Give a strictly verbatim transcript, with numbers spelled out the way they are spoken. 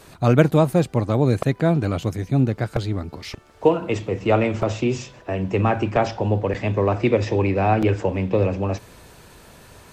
Alberto Aza es portavoz de CECA, de la Asociación de Cajas y Bancos. Con especial énfasis en temáticas como, por ejemplo, la ciberseguridad y el fomento de las buenas